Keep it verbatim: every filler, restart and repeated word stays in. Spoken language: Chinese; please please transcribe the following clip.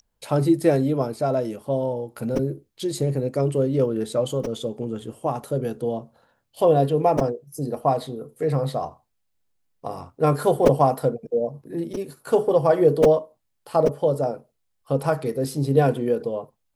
长期这样以往下来以后，可能之前可能刚做业务有销售的时候，工作就话特别多，后来就慢慢自己的话是非常少啊，让客户的话特别多，一客户的话越多，他的破绽和他给的信息量就越多。